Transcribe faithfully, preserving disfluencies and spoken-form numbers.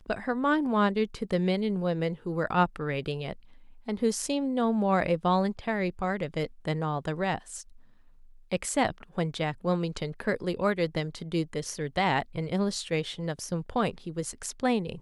but her mind wandered to the men and women who were operating it, and who seemed no more a voluntary part of it than all the rest, except when Jack Wilmington curtly ordered them to do this or that in illustration of some point he was explaining.